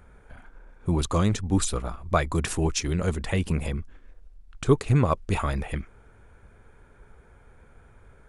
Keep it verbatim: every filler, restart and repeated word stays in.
who was going to Bussorah by good fortune overtaking him, took him up behind him.